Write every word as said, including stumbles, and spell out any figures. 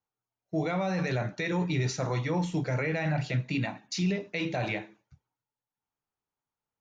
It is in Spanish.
Jugaba de delantero y desarrolló su carrera en Argentina, Chile e Italia.